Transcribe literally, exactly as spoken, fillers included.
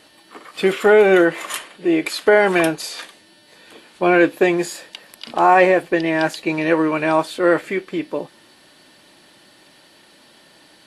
To further the experiments, one of the things I have been asking, and everyone else, or a few people,